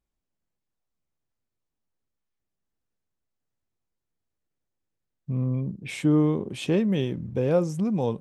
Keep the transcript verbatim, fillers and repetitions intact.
Hmm, şu şey mi? Beyazlı mı o?